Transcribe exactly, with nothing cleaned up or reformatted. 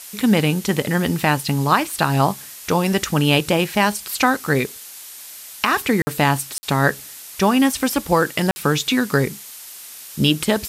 committing to the intermittent fasting lifestyle, join the twenty-eight day Fast Start group. After your fast start, join us for support in the first year group. Need tips